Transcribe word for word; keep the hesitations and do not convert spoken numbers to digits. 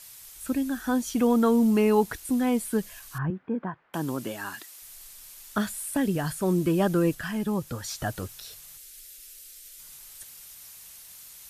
それが半四郎の運命を覆す相手だったのである。あっさり遊んで宿へ帰ろうとしたとき、